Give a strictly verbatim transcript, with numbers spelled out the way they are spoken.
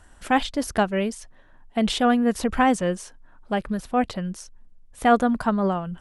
fresh discoveries, and showing that surprises, like misfortunes, seldom come alone.